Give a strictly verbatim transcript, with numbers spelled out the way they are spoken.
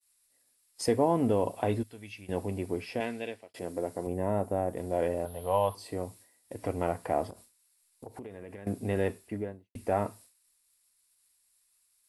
Secondo, hai tutto vicino, quindi puoi scendere, farci una bella camminata, riandare al negozio e tornare a casa. Oppure nelle, gran- nelle più grandi città.